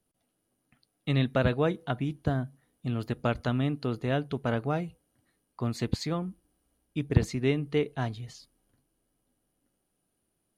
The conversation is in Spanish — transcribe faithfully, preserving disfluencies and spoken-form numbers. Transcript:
En el Paraguay habita en los departamentos de Alto Paraguay, Concepción y Presidente Hayes.